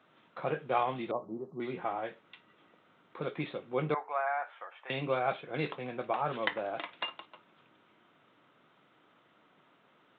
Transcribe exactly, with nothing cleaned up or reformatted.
cut it down. You don't need it really high. Put a piece of window glass or stained glass or anything in the bottom of that.